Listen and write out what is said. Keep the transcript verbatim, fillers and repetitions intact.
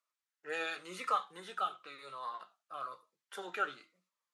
えー、にじかん、にじかんっていうのは、あの、長距離